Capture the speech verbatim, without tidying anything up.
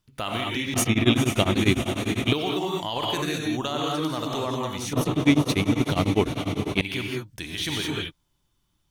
Tamil T V സീരിയലുകൾ കാണുകയും ലോകവും അവർക്കെതിരെ ഗൂഢാലോചന നടത്തുവാണെന്ന് വിശ്വസിക്കുകയും ചെയ്യുന്നത് കാണുമ്പോൾ എനിക്ക് ദേഷ്യം വരും.